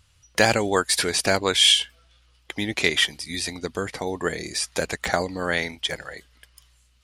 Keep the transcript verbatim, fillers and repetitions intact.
Data works to establish communications using the Berthold rays that the Calamarain generate.